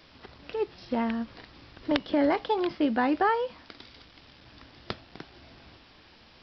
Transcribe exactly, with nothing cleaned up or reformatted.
Good job. Michaela, can you say bye-bye?